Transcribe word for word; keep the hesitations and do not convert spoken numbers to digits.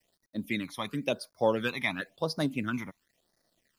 in Phoenix. So I think that's part of it. Again, at plus nineteen hundred,